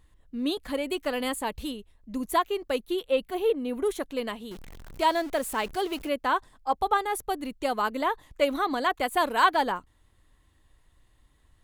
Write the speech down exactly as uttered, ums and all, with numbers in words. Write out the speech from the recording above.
मी खरेदी करण्यासाठी दुचाकींपैकी एकही निवडू शकले नाही, त्यानंतर सायकल विक्रेता अपमानास्पदरीत्या वागला तेव्हा मला त्याचा राग आला.